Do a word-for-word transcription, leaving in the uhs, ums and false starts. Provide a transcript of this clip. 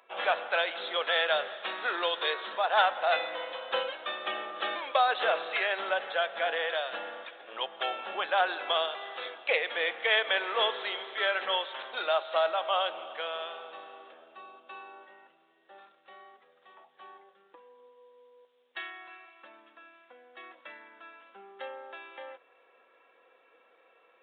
Las traicioneras lo desbaratan. Vaya si en la chacarera no pongo el alma, que me quemen los infiernos la Salamanca.